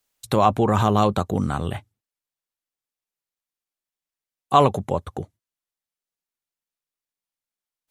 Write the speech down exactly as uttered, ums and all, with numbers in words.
apurahalautakunnalle. Alkupotku.